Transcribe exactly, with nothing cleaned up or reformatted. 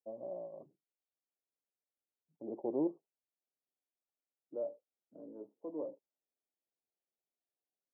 آه، الغرور. لا، يعني خد وقت.